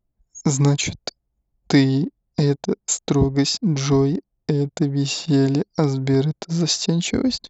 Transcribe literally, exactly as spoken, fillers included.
Значит, ты — это строгость, Джой — это веселье, а Сбер — это застенчивость?